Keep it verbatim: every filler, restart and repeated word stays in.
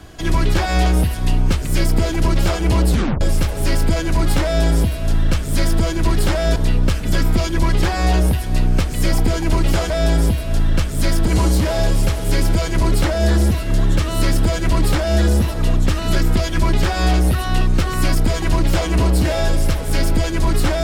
Кто-нибудь есть? Здесь кто-нибудь, кто-нибудь есть? Здесь кто-нибудь есть? Здесь кто-нибудь есть? Здесь кто-нибудь есть? Здесь кто-нибудь есть? Здесь кто-нибудь есть? Здесь кто-нибудь есть? Здесь кто-нибудь есть? Здесь кто-нибудь есть? Здесь кто-нибудь, кто-нибудь есть? Здесь кто-нибудь есть?